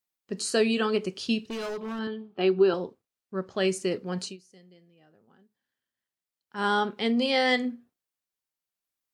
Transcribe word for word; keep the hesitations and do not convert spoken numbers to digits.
But so you don't get to keep the old one, they will replace it once you send in the other one. Um, and then